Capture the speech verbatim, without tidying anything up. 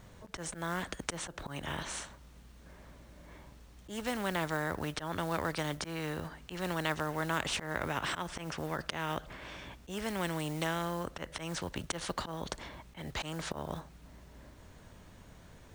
does not disappoint us. Even whenever we don't know what we're going to do, even whenever we're not sure about how things will work out, even when we know that things will be difficult and painful,